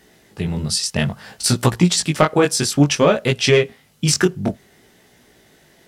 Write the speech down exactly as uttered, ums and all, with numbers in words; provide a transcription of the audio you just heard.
имунна система. Фактически това, което се случва, е, че искат